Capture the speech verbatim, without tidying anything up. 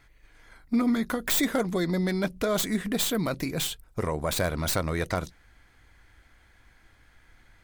No me kaksihan voimme mennä taas yhdessä, Matias, rouva Särmä sanoi ja tarttui.